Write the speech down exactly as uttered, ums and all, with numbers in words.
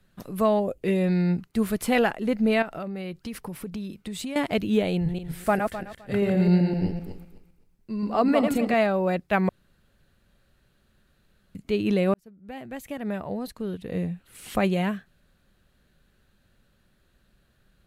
hvor øhm, du fortæller lidt mere om øh, DIFCO, fordi du siger, at I er en, en fun-up. Øhm, omvendt tænker jeg jo, at der må det, I laver. Så hvad, hvad sker der med overskuddet øh, for jer?